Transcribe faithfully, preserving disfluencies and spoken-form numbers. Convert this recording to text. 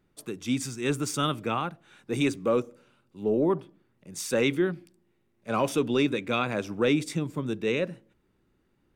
that Jesus is the Son of God, that he is both Lord and Savior, and also believe that God has raised him from the dead,